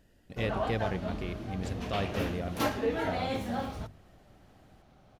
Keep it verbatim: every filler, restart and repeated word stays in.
Eetu Kevarimäki nimisen taiteilijan